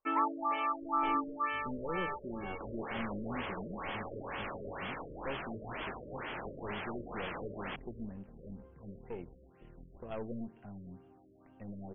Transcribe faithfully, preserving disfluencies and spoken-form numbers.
In order to do any amending, first we have to test the probability of every segment in, in space. So I went um, and I